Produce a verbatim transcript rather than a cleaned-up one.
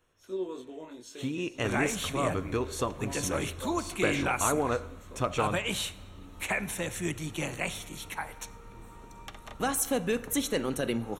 He and this club have built something special. I want to touch on... Aber ich kämpfe für die Gerechtigkeit. Was verbirgt sich denn unter dem Hoch?